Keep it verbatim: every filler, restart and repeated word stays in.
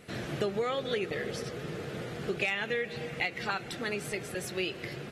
The world leaders who gathered at COP twenty-six this week